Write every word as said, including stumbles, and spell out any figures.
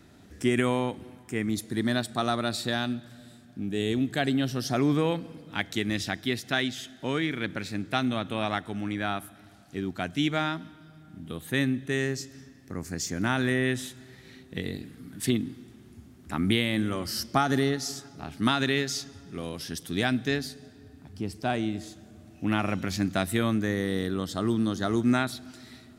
Quiero que mis primeras palabras sean de un cariñoso saludo a quienes aquí estáis hoy representando a toda la comunidad educativa, docentes, profesionales, eh, en fin, también los padres, las madres, los estudiantes. Aquí estáis una representación de los alumnos y alumnas.